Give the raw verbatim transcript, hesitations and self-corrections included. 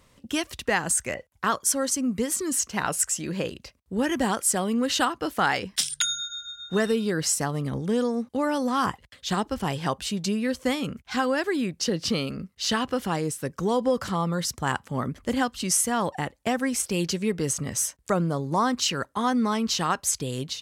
Gift Basket, outsourcing business tasks you hate. What about selling with Shopify? Whether you're selling a little or a lot, Shopify helps you do your thing, however you cha-ching. Shopify is the global commerce platform that helps you sell at every stage of your business. From the launch your online shop stage